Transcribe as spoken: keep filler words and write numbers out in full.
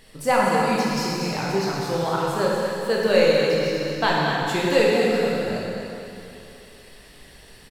这样子的预期心理啊，就想说啊，这这对就是伴侣绝对不可能。